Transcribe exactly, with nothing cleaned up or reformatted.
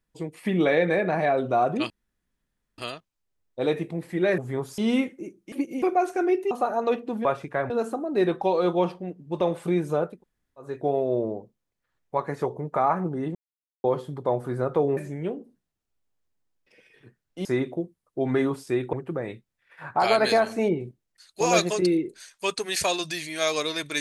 um filé, né, na realidade. Aham. Ela é tipo um filé de vinho. E, e, e foi basicamente isso. A noite do vinho. Eu acho que cai dessa maneira. Eu, co- eu gosto de botar um frisante, fazer com, com a questão com carne mesmo. Gosto de botar um frisante ou um vinho e seco, ou meio seco, muito bem. Cai Agora que é mesmo. assim, quando a Quando, quando, gente. quando tu me falou de vinho, agora eu lembrei